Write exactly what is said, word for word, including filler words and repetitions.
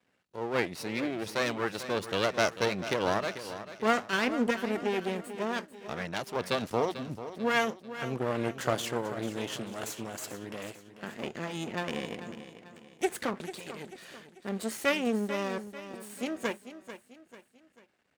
Well, wait, so you were saying we're just supposed to let that thing kill Onyx? Well, I'm definitely against that. I mean, that's what's unfolding. Well, I'm growing to trust your organization less and less every day. I, I, I, it's complicated. I'm just saying that it seems like